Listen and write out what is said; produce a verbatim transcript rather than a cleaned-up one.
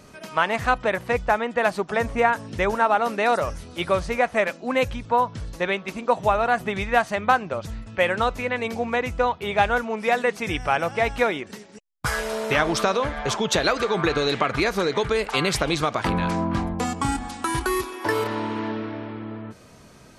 maneja perfectamente la suplencia de una Balón de Oro y consigue hacer un equipo de veinticinco jugadoras divididas en bandos, pero no tiene ningún mérito y ganó el Mundial de chiripa, lo que hay que oír. ¿Te ha gustado? Escucha el audio completo del partidazo de COPE en esta misma página.